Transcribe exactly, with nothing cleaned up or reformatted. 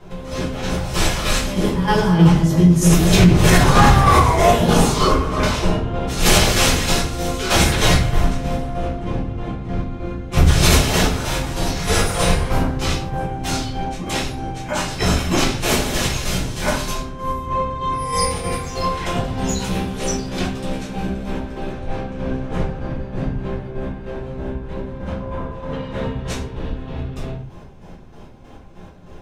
An ally has been slain.